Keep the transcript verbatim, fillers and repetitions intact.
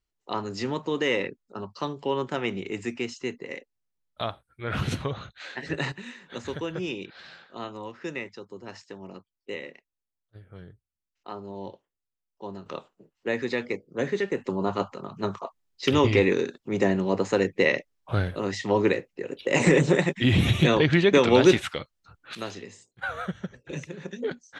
あの、地元で、あの、観光のために餌付けしてて、あ、なるほど。そこに、あの、船ちょっと出してもらって、はいはい。あの、こうなんか、ライフジャケット、ライフジャケットもなかったな。なんか、シュノーケええ、ルみたいの渡されて、はい。よし、潜れって言われて。ええ、でも、ライフジャケットでも潜っ、なしですか？なしです。